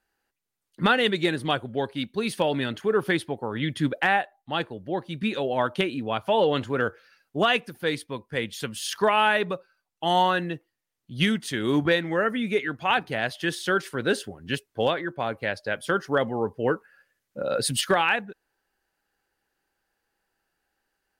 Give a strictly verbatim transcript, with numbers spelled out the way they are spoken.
My name again is Michael Borky. Please follow me on Twitter, Facebook, or YouTube at Michael Borky, B O R K E Y. Follow on Twitter, like the Facebook page, subscribe on YouTube, and wherever you get your podcast, just search for this one. Just pull out your podcast app, search Rebel Report, uh, subscribe.